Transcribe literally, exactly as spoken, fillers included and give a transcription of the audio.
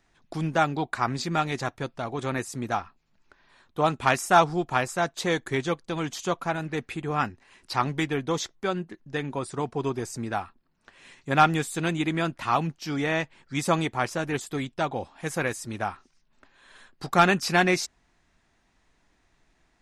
군 당국 감시망에 잡혔다고 전했습니다. 또한 발사 후 발사체 궤적 등을 추적하는 데 필요한 장비들도 식별된 것으로 보도됐습니다. 연합뉴스는 이르면 다음 주에 위성이 발사될 수도 있다고 해설했습니다. 북한은 지난해